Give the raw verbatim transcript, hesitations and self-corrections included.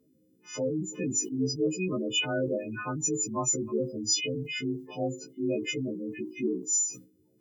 For instance, is working on a child that enhances muscle growth and strength through pulsed electromagnetic fields.